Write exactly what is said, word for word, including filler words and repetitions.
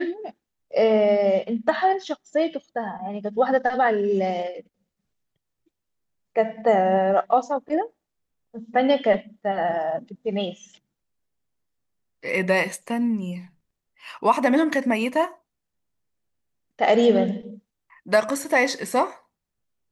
آه، انتحل شخصية أختها، يعني كانت واحدة تبع ال... كانت آه، رقاصة وكده. الثانية كانت آه، بنت ناس. ايه ده؟ استني، واحدة منهم كانت ميتة؟ تقريبا. ده قصة عشق صح؟